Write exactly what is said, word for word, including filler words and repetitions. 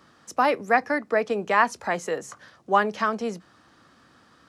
Despite record-breaking gas prices, one county's